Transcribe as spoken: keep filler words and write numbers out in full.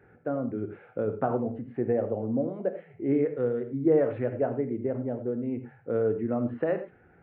de euh, parodontite sévère dans le monde. Et euh, hier, j'ai regardé les dernières données euh, du Lancet.